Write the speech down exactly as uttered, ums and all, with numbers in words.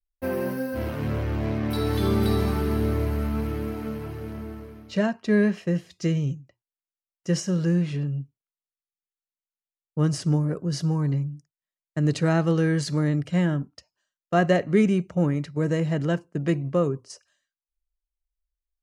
Chapter fifteen. Disillusion. Once more it was morning, and the travelers were encamped by that reedy point where they had left the big boats